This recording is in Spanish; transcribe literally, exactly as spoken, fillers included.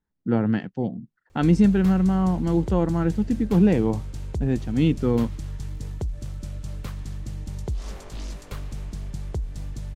Lo armé, pum. A mí siempre me ha armado, me ha gustado armar estos típicos Legos, desde chamito.